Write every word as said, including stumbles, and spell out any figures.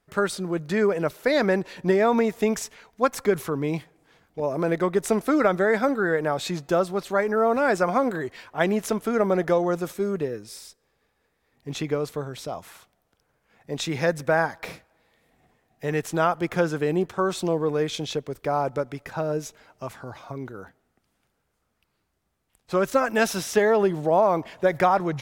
person would do in a famine, Naomi thinks, what's good for me? Well, I'm going to go get some food. I'm very hungry right now. She does what's right in her own eyes. I'm hungry. I need some food. I'm going to go where the food is. And she goes for herself. And she heads back. And it's not because of any personal relationship with God, but because of her hunger. So it's not necessarily wrong that God would